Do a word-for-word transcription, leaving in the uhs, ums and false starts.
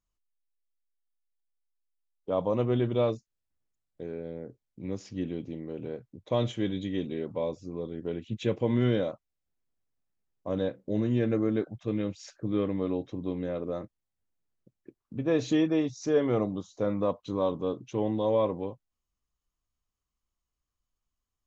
Ya bana böyle biraz e, nasıl geliyor diyeyim, böyle utanç verici geliyor bazıları, böyle hiç yapamıyor ya. Hani onun yerine böyle utanıyorum, sıkılıyorum böyle oturduğum yerden. Bir de şeyi de hiç sevmiyorum bu stand-upçılarda. Çoğunda var bu.